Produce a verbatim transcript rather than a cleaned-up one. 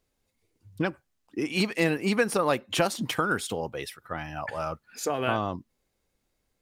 Yep. Even and even so, like Justin Turner stole a base for crying out loud. Saw that. Um,